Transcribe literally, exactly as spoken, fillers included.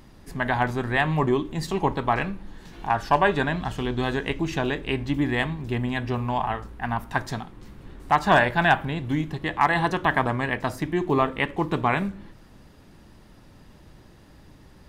মেগাহার্জের RAM module install করতে পারেন। আর সবাই জানেন আসলে দু হাজার একুশ সালে এইট জিবি র্যাম গেমিংয়ের জন্য আর এনাফ থাকছে না। তাছাড়া এখানে আপনি দুই থেকে আড়াই হাজার টাকা দামের একটা সিপিইউ কুলার অ্যাড করতে পারেন।